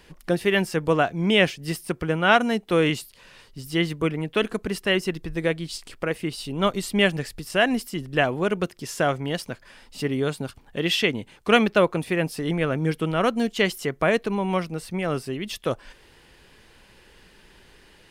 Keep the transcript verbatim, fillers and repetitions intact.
Конференция была междисциплинарной, то есть здесь были не только представители педагогических профессий, но и смежных специальностей для выработки совместных серьезных решений. Кроме того, конференция имела международное участие, поэтому можно смело заявить, что